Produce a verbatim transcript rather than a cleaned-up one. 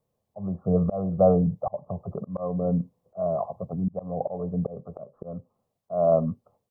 obviously a very, very hot topic at the moment. Uh, hot topic in general, always in data protection. Um,